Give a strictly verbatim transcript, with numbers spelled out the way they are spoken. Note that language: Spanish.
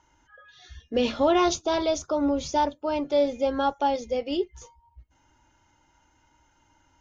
Mejoras tales como usar puentes de mapas de bits.